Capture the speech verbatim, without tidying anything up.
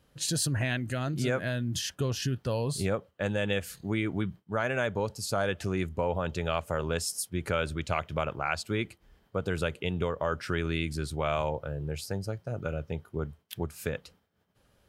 It's just some handguns yep. and, and sh- go shoot those. Yep. And then if we, we, Ryan and I both decided to leave bow hunting off our lists because we talked about it last week, but there's like indoor archery leagues as well. And there's things like that that I think would, would fit.